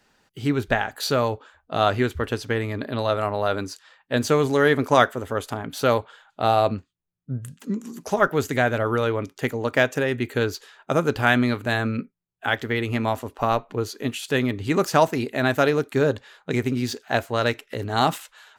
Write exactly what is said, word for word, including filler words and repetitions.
he was back. So uh, he was participating in, in eleven on elevens. And so was LaRaven Clark for the first time. So um, Clark was the guy that I really wanted to take a look at today because I thought the timing of them activating him off of Pup was interesting. And he looks healthy. And I thought he looked good. Like, I think he's athletic enough.